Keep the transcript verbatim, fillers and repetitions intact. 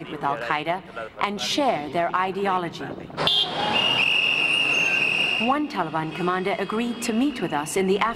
with Al-Qaeda and share their ideology. One Taliban commander agreed to meet with us in the